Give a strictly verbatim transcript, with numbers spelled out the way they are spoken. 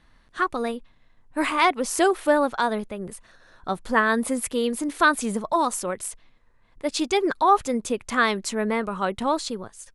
Happily, her head was so full of other things, of plans and schemes and fancies of all sorts, that she didn't often take time to remember how tall she was.